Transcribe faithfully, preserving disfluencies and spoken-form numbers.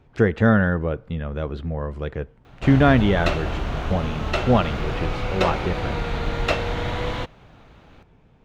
Trey Turner, but, you know, that was more of like a two ninety average, twenty twenty, which is a lot different.